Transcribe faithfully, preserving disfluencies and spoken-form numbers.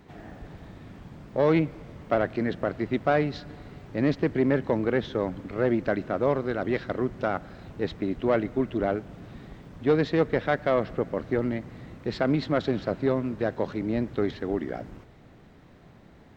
Hoy, para quienes participáis en este primer congreso revitalizador de la vieja ruta espiritual y cultural, yo deseo que Jaca os proporcione esa misma sensación de acogimiento y seguridad.